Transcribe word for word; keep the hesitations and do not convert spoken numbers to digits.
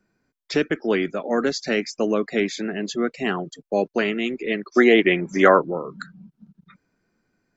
Typically, the artist takes the location into account while planning and creating the artwork.